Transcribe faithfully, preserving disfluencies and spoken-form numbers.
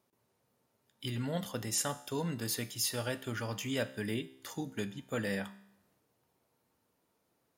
Il montre des symptômes de ce qui serait aujourd'hui appelé trouble bipolaire.